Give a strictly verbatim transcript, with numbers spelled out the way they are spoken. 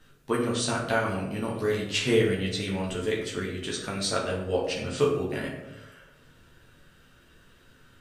when you're sat down, you're not really cheering your team on to victory, you're just kind of sat there watching a football game.